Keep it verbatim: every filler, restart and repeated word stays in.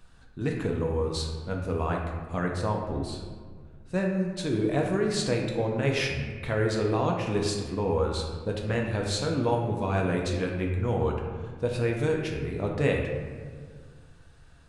Liquor laws and the like are examples. Then, too, every state or nation carries a large list of laws that men have so long violated and ignored that they virtually are dead.